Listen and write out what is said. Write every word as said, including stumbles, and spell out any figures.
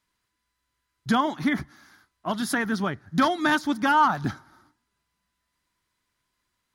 Don't, here, I'll just say it this way. Don't mess with God.